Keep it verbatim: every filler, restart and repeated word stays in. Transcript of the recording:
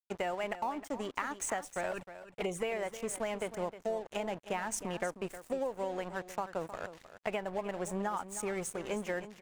though, and onto the access road. It is there that she slammed into a pole and a gas meter before rolling her truck over. Again, the woman was not seriously injured.